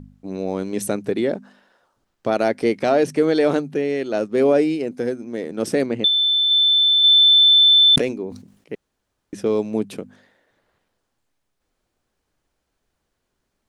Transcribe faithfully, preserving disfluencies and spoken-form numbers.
como en mi estantería, para que cada vez que me levante las veo ahí, entonces, me, no sé, me tengo, que hizo mucho.